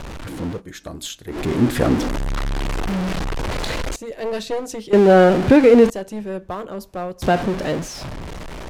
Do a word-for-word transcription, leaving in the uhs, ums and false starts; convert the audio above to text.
von der Bestandsstrecke entfernt. Sie engagieren sich in der Bürgerinitiative Bahnausbau zwei Punkt eins.